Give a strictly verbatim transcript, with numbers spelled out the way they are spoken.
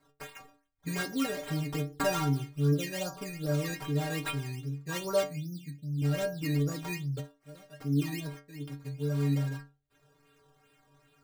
Nagula ente ttaano ng'enjagala kuzzaawo ekiralo kyange wabula ababbi ne bagibba era kati nnina ssente kugula ndala.